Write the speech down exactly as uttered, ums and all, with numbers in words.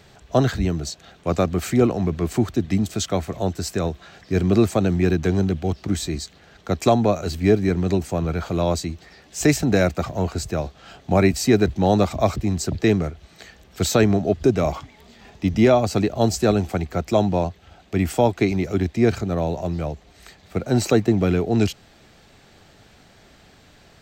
aangeneem is, wat haar beveel om 'n bevoegde diensverskaffer aan te stel deur middel van 'n mededingende bodproses. Katlamba is weer deur middel van regulasie ses en dertig aangestel, maar het sedert maandag agtien September versuim om op te daag. Die D A sal die aanstelling van die Katlamba by die valke en die ouditeur-generaal aanmeld vir insluiting by hulle ondersoek